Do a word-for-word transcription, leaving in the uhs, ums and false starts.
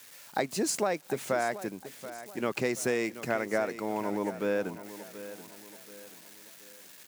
I just like the fact, and you know, Casey kind of got it going a little bit, and